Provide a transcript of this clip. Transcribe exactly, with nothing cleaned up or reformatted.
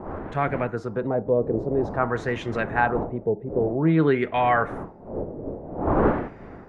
talk about this a bit in my book, and some of these conversations I've had with people, people really are